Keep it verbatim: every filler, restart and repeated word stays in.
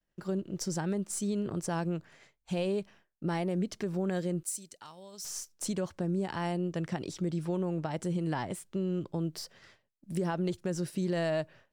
Gründen zusammenziehen und sagen, hey, meine Mitbewohnerin zieht aus, zieh doch bei mir ein, dann kann ich mir die Wohnung weiterhin leisten und wir haben nicht mehr so viele